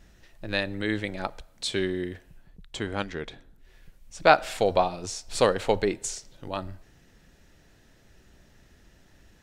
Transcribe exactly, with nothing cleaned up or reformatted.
and then moving up to two hundred. It's about four bars, sorry, four beats. One,